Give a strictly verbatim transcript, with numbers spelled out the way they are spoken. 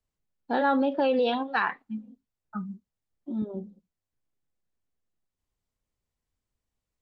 เพราะเราไม่เคยเลี้ยงหลานอ๋ออืม